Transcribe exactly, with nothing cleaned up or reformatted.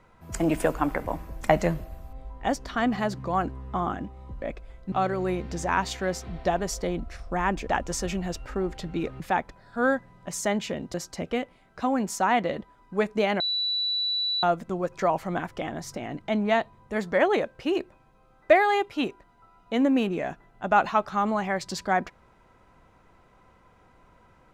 And you feel comfortable? I do. As time has gone on, utterly disastrous, devastating, tragic, that decision has proved to be, in fact, her ascension to this ticket coincided with the end of the withdrawal from Afghanistan. And yet there's barely a peep, barely a peep in the media about how Kamala Harris described